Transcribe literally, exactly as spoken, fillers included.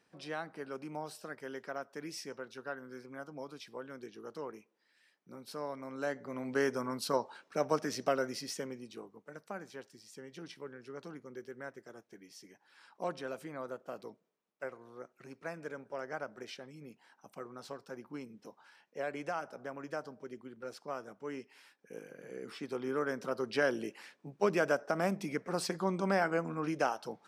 Oggi anche lo dimostra che le caratteristiche per giocare in un determinato modo ci vogliono dei giocatori. Non so, non leggo, non vedo, non so, però a volte si parla di sistemi di gioco. Per fare certi sistemi di gioco ci vogliono giocatori con determinate caratteristiche. Oggi alla fine ho adattato, per riprendere un po' la gara, a Brescianini a fare una sorta di quinto e ha ridato, abbiamo ridato un po' di equilibrio alla squadra, poi eh, è uscito Lirone, è entrato Gelli, un po' di adattamenti che però secondo me avevano ridato